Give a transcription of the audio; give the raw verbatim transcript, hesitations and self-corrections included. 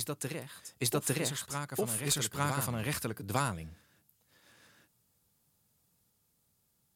Is dat terecht? Is dat terecht? Is er sprake van, of een, is er sprake van een rechterlijke dwaling?